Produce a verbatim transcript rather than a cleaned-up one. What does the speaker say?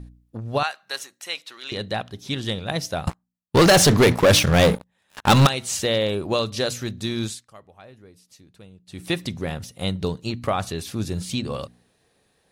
what does it take to really adapt the ketogenic lifestyle? Well, that's a great question, right? I might say, well, just reduce carbohydrates to twenty to fifty grams and don't eat processed foods and seed oil.